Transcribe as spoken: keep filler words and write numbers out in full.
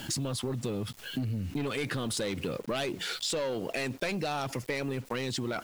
six months worth of, mm-hmm. you know, income saved up, right? So, and thank God for family and friends who were like,